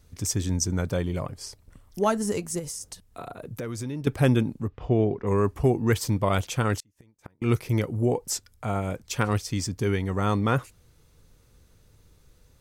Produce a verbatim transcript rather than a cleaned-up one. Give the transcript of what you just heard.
decisions in their daily lives. Why does it exist? Uh, there was an independent report or a report written by a charity think tank looking at what uh, charities are doing around math.